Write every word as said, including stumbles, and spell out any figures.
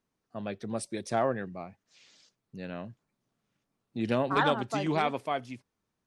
I'm like, there must be a tower nearby. You know, you don't. But no, but do you have a five G